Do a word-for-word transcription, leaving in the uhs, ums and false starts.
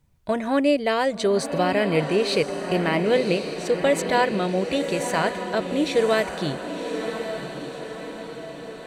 उन्होंने लाल जोस द्वारा निर्देशित इमैन्युअल में सुपरस्टार ममूटी के साथ अपनी शुरुआत की।